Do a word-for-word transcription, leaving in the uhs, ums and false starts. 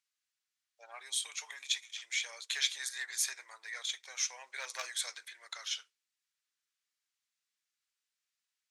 Senaryosu çok ilgi çekiciymiş ya. Keşke izleyebilseydim ben de. Gerçekten şu an biraz daha yükseldim filme karşı.